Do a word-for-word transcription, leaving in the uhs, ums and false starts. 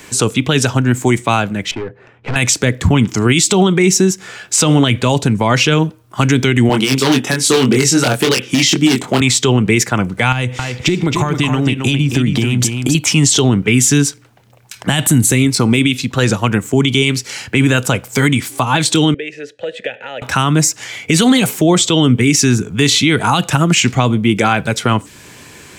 So if he plays one hundred forty-five next year, can I expect twenty-three stolen bases? Someone like Dalton Varsho, one hundred thirty-one games, only ten stolen bases. I feel like he should be a twenty stolen base kind of guy. Jake McCarthy in only eighty-three games, eighteen stolen bases. That's insane. So maybe if he plays one hundred forty games, maybe that's like thirty-five stolen bases. Plus you got Alek Thomas. He's only at four stolen bases this year. Alek Thomas should probably be a guy that's around